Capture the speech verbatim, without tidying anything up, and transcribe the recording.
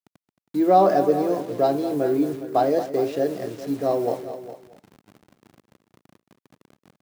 Irau Avenue, Brani Marine Fire Station and Seagull Walk.